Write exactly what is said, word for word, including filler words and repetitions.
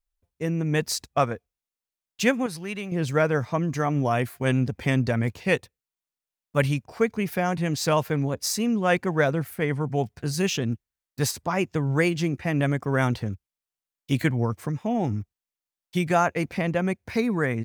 in the midst of it. Jim was leading his rather humdrum life when the pandemic hit, but he quickly found himself in what seemed like a rather favorable position despite the raging pandemic around him. He could work from home. He got a pandemic pay raise